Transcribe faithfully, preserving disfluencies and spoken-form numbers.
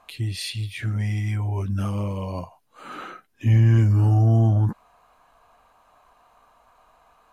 qui est situé au nord du mont